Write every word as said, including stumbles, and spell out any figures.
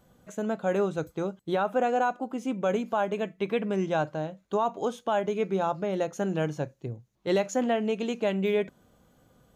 Election में खड़े हो सकते हो, या फिर अगर आपको किसी बड़ी पार्टी का टिकट मिल जाता है तो आप उस पार्टी के बिहाफ में इलेक्शन लड़ सकते हो। इलेक्शन लड़ने के लिए कैंडिडेट